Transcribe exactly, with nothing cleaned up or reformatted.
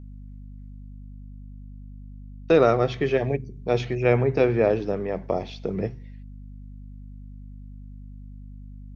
Sei lá, eu acho que já é muito, acho que já é muita viagem da minha parte também.